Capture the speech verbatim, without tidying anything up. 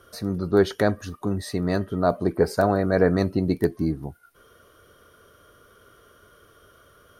próximo de dois campos de conhecimento na aplicação é meramente indicativo.